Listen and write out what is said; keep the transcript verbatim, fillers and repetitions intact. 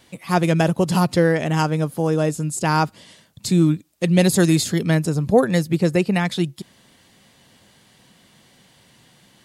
having a medical doctor and having a fully licensed staff to administer these treatments is important is because they can actually